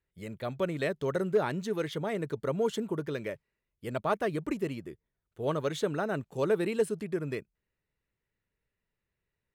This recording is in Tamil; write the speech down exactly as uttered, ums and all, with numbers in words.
என் கம்பெனில தொடர்ந்து அஞ்சு வருஷமா எனக்கு ப்ரமோஷன் கொடுக்கலங்க, என்ன பாத்தா எப்படி தெரியுது? போன வருஷம்லாம் நான் கொலவெறில சுத்திட்டு இருந்தேன்.